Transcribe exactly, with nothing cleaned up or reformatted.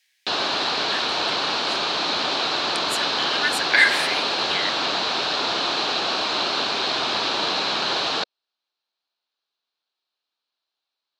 So none of us are faking it.